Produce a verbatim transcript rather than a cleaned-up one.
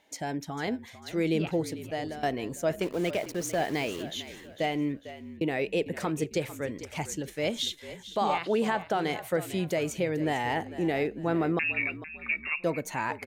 term time. It's really important yeah. for their learning. So I think when they get to a certain age, then, you know, it becomes a different kettle of fish. But yeah. we have done it for a few days here and there, you know, when my mum dog attack,